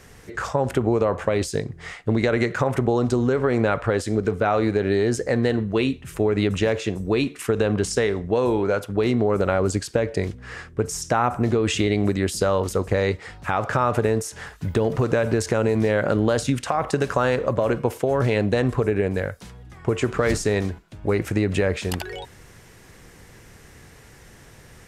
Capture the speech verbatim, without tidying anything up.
comfortable with our pricing, and we got to get comfortable in delivering that pricing with the value that it is, and then wait for the objection, wait for them to say, whoa, that's way more than I was expecting. But stop negotiating with yourselves, okay? Have confidence. Don't put that discount in there unless you've talked to the client about it beforehand, then put it in there. Put your price in, wait for the objection.